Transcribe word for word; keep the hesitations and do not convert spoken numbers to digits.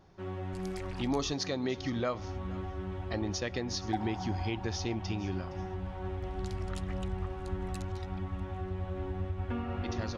Emotions can make you love, and in seconds will make you hate the same thing you love. It has